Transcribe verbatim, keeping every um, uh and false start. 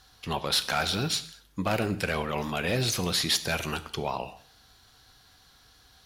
Les noves cases varen treure el marès de la cisterna actual.